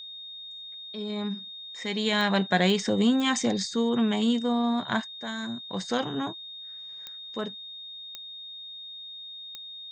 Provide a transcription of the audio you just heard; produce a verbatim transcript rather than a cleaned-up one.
Eh, Sería Valparaíso, Viña, hacia el sur me he ido hasta Osorno, Puer-